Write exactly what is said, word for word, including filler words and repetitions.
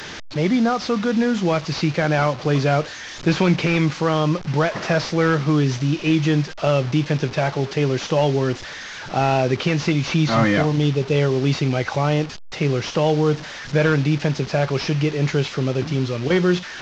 maybe not so good news. We'll have to see kind of how it plays out. This one came from Brett Tessler, who is the agent of defensive tackle Taylor Stallworth. Uh, the Kansas City Chiefs oh, informed yeah. me that they are releasing my client, Taylor Stallworth. Veteran defensive tackle should get interest from other teams on waivers.